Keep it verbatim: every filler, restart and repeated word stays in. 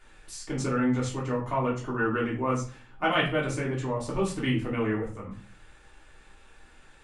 considering just what your college career really was, I might better say that you are supposed to be familiar with them.